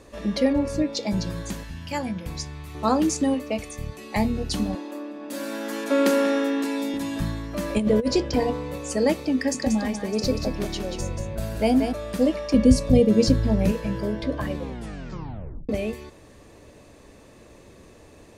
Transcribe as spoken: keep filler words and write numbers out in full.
internal search engines, calendars, falling snow effects, and much more. In the Widget tab, select and customize the widget of your choice. Then, click to display the widget palette and go to I O. Play.